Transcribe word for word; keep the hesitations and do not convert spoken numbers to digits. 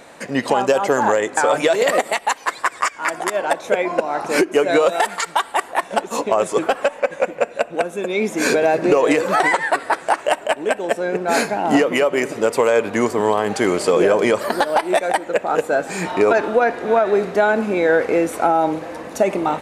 And you coined that term, that? right? So, I yeah. did. I did. I trademarked it. Yeah, so, good. Uh, awesome. It wasn't easy, but I did. No, yeah. LegalZoom dot com. Yep, yep. That's what I had to do with mine too. So, yep, yep. Really, you go through the process. Yep. But what what we've done here is um, taken my